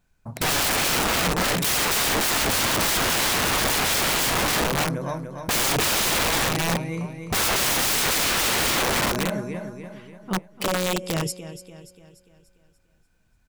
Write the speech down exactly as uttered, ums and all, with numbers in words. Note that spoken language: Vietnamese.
Được không? Được không? Ok, chờ.